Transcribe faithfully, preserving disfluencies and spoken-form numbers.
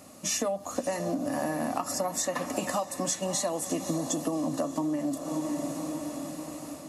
shock en uh, achteraf zeg ik, ik had misschien zelf dit moeten doen op dat moment.